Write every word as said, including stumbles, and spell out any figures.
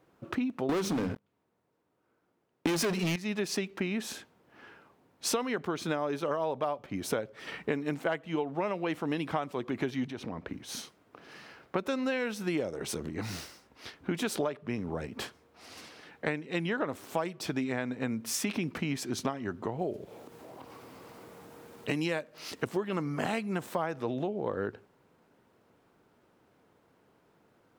people, isn't it? Is it easy to seek peace? Some of your personalities are all about peace. That, and in fact, you'll run away from any conflict because you just want peace. But then there's the others of you who just like being right. And, and you're going to fight to the end, and seeking peace is not your goal. And yet, if we're going to magnify the Lord,